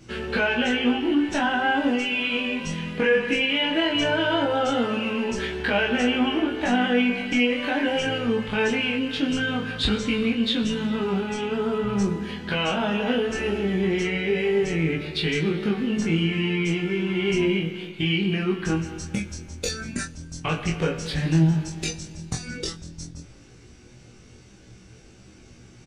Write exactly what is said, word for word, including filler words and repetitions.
కలయుంటాయి ప్రతి ఎదలోను కలయుంటాయి ఏ కలలు ఫలించును శృతి మించును కాలమే చెబుతుంది ఈ లోకం అతి పచ్చన